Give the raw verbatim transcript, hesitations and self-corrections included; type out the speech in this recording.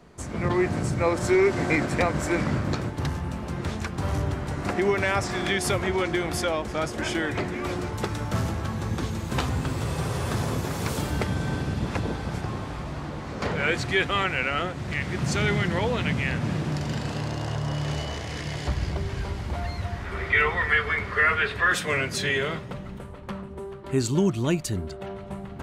The Norwegian snowsuit, and he jumps in. He wouldn't ask you to do something he wouldn't do himself, that's for sure. Let's get on it, huh? And get the other one rolling again. When we get over, maybe we can grab this first one and see, huh? His load lightened,